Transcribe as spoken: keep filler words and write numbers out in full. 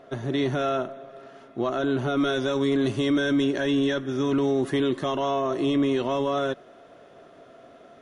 أهلها، وألهم ذوي الهمم أن يبذلوا في الكرائم غوالي.